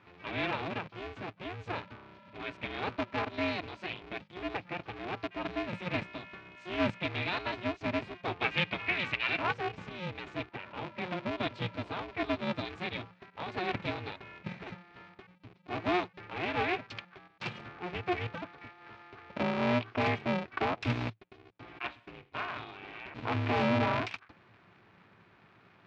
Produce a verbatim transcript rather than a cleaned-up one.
A ver, ahora piensa, piensa. O es que me va a tocarle, no sé, invertir la carta, me va a tocarle decir esto. Si es que me gana, yo seré su papacito. ¿Qué dicen? A ver, vamos a ver si me acepta. Aunque lo dudo, chicos, aunque lo dudo, en serio. Vamos a ver qué onda. Ajá, a ver, a ver. Ojito, ojito. Has flipado, ¿eh?